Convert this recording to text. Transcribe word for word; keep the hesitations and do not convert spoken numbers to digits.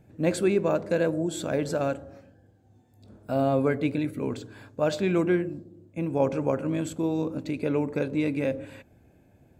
Next वो ये बात कर रहा है वो sides are vertically floats, partially loaded in water, water में उसको ठीक है लोड कर दिया गया है।